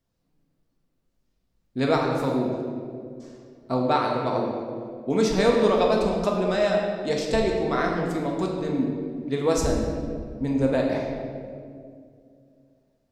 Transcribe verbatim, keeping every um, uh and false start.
لبعل فغور أو بعل بعوض، ومش هيرضوا رغباتهم قبل ما يشتركوا معاهم فيما قدم للوثن من ذبائح.